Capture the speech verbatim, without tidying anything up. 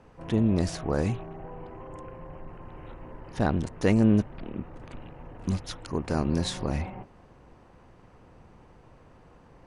In this way. Found the thing in the... Let's go down this way.